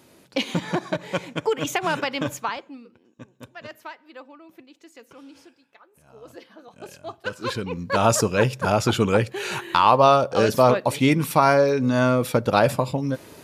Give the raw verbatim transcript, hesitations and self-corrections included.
Gut, ich sag mal, bei dem zweiten, bei der zweiten Wiederholung finde ich das jetzt noch nicht so die ganz ja, große Herausforderung. Ja, ja. Das ist schon, da hast du recht, da hast du schon recht. Aber, Aber äh, es war auf jeden Fall eine Verdreifachung.